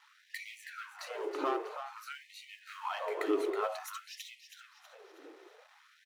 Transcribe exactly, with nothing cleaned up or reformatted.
Theodrat persönlich in den Verein gegriffen hat, ist umstritten.